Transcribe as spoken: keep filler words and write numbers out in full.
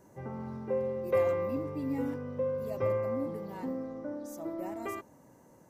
Di dalam mimpinya, ia bertemu dengan saudara